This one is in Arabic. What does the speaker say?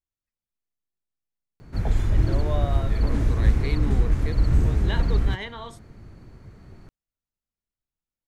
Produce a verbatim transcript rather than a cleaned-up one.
اللي هو كنتوا رايحين وركبتوا؟ لا كنا هنا اصلا.